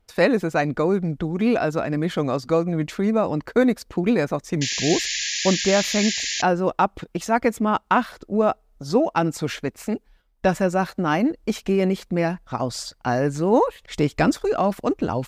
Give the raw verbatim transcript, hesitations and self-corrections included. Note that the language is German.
Fell. Es ist ein Golden Doodle, also eine Mischung aus Golden Retriever und Königspudel. Der ist auch ziemlich groß. Und der fängt also ab, ich sage jetzt mal, acht Uhr so an zu schwitzen, dass er sagt, nein, ich gehe nicht mehr raus. Also stehe ich ganz früh auf und laufe.